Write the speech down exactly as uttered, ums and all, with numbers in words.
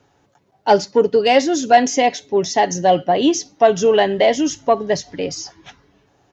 Els portuguesos van ser expulsats del país pels holandesos poc després.